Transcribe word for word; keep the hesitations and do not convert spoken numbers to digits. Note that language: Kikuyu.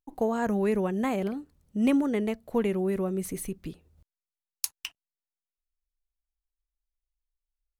Mwĩhoko wa rũũĩ rwa Nile nĩ mũnene kũrĩ rũũĩ rwa Mississippi.